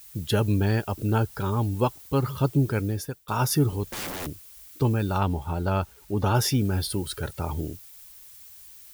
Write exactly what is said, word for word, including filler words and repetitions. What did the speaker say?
जब मैं अपना काम वक्त पर ख़त्म करने से क़ासिर होता हूँ, तो मैं लामोहला उदासी महसूस करता हूँ।